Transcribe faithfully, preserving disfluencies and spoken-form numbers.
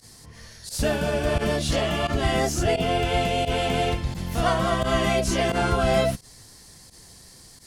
Search endlessly, find till we